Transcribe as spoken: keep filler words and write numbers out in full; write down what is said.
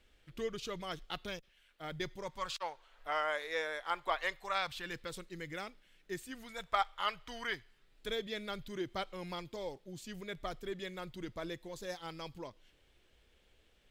Le taux de chômage atteint euh, des proportions euh, en quoi, incroyables chez les personnes immigrantes. Et si vous n'êtes pas entouré, très bien entouré par un mentor, ou si vous n'êtes pas très bien entouré par les conseillers en emploi,